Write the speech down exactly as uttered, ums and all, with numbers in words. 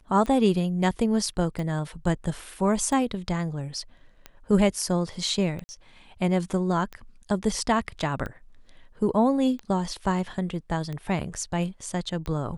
All that evening nothing was spoken of but the foresight of Danglars, who had sold his shares, and of the luck of the stock jobber, who only lost five hundred thousand francs by such a blow.